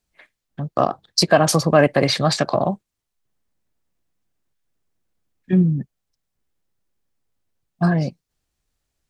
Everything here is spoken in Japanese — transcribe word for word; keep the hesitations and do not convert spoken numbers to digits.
なんか、力注がれたりしましたか？うん。はい。